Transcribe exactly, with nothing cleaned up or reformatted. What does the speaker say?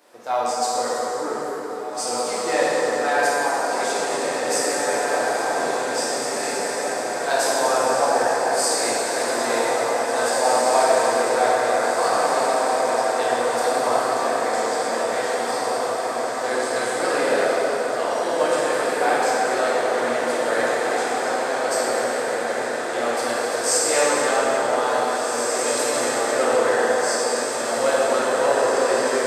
a thousand square foot roof. So if you get the mass population in a city like California, that's a lot of water saved every day. That's a lot of water to get back to the economy. And it's a lot of generations and generations. There's, there's really a, a whole bunch of different facts that we like to bring into our education program. So, you know, to, to scale it down to one, it's just like real awareness. You know, what, what, what we're really doing